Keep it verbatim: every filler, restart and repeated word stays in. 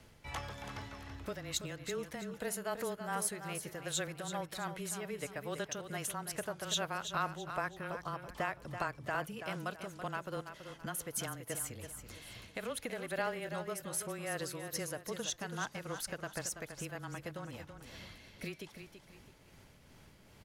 Поденешниот билтен, председателот на Соединетите држави Доналд Трамп изјави дека водачот на исламската држава Абу Бакр ал-Багдади е мртов по нападот на специјалните сили. Европските либерали едногласно усвоија резолуција за поддршка на европската перспектива на Македонија. Критик